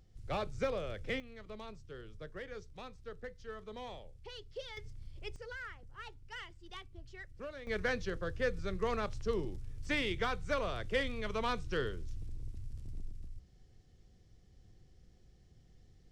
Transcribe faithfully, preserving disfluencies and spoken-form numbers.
Godzilla, King of the Monsters, the greatest monster picture of them all. Hey, kids, it's alive. I've got to see that picture. Thrilling adventure for kids and grown-ups, too. See Godzilla, King of the Monsters.